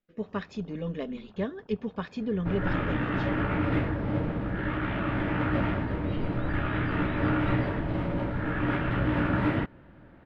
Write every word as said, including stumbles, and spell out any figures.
pour partie de l'angle américain et pour partie de l'angle britannique.